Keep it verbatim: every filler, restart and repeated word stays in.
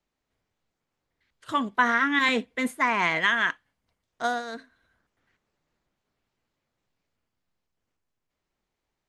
ของป้าไงเป็นแสนอ่ะเออ